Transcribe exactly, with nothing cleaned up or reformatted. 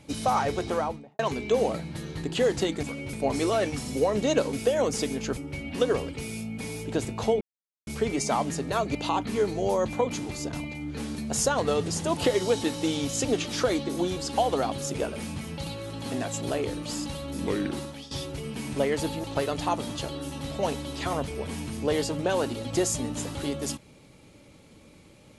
Five with their album Head on the Door. The Cure had taken formula and Warm Ditto, their own signature, literally. Because the Cold previous albums had now given a popular, more approachable sound. A sound, though, that still carried with it the signature trait that weaves all their albums together. And that's layers. Layers. Layers of you played on top of each other. Point, counterpoint. Layers of melody and dissonance that create this